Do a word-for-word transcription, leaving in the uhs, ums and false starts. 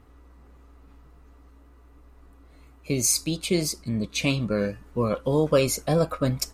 His speeches in the chamber were always eloquent